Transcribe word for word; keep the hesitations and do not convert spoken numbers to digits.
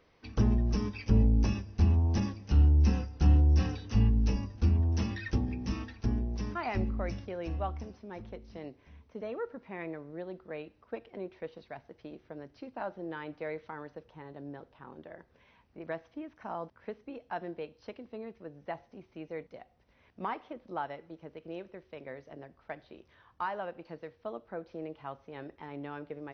Hi, I'm Corey Keeley. Welcome to my kitchen. Today we're preparing a really great, quick and nutritious recipe from the two thousand nine Dairy Farmers of Canada Milk Calendar. The recipe is called Crispy Oven-Baked Chicken Fingers with Zesty Caesar Dip. My kids love it because they can eat it with their fingers and they're crunchy. I love it because they're full of protein and calcium, and I know I'm giving my